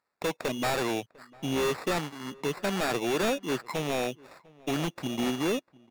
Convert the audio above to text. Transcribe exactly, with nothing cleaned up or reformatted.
toque amargo, y esa, esa amargura es como un equilibrio